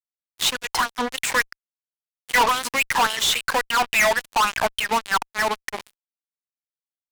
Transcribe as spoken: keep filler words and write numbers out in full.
She would tell them the truth. It was because she could not bear the thought of giving up her little.